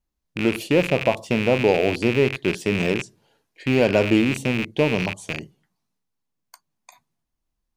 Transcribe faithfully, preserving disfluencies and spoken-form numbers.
Le fief appartient d'abord aux évêques de Sénez, puis à l'abbaye Saint-Victor de Marseille.